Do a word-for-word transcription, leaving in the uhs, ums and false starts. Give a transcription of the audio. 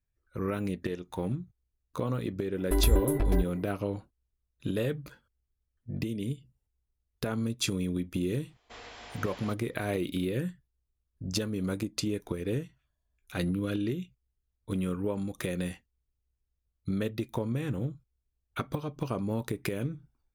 rangi delkom kono ibedo laco onyo dako, leb, dini, tam me cung i wi bye, rwok ma gia iye, jami ma gitye kwede, anywali onyo rwom mukene. Med i kom meno apoka poka mo keken